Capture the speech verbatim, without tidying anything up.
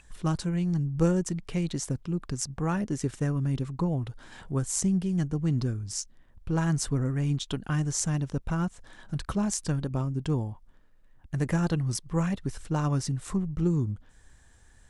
Fluttering, and birds in cages that looked as bright as if they were made of gold were singing at the windows. Plants were arranged on either side of the path and clustered about the door, and the garden was bright with flowers in full bloom.